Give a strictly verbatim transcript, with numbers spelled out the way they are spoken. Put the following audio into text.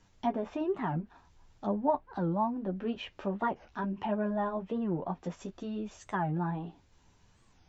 At the same time, a walk along the bridge provides unparalleled view of the city's skyline.